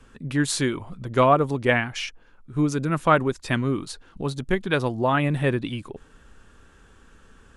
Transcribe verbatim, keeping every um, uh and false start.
Girsu, the god of Lagash, who is identified with Tammuz, was depicted as a lion-headed eagle.